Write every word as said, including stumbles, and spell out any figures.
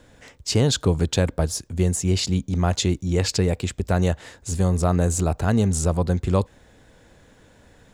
ciężko wyczerpać, więc jeśli i macie jeszcze jakieś pytania związane z lataniem, z zawodem pilota,